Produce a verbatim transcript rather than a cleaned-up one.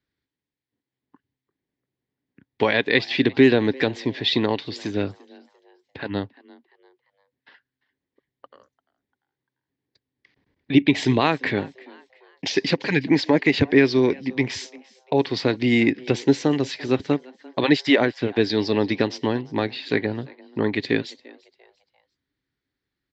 Boah, er hat echt viele Bilder mit ganz vielen verschiedenen Autos, dieser Penner. Lieblingsmarke. Ich, ich habe keine Lieblingsmarke, ich habe eher so Lieblingsautos halt wie das Nissan, das ich gesagt habe. Aber nicht die alte Version, sondern die ganz neuen, mag ich sehr gerne. Neuen G T S.